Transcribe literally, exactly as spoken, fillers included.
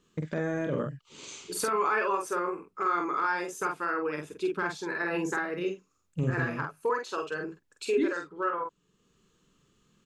like that, or? So I also, um, I suffer with depression and anxiety, mm-hmm. and I have four children, two that are grown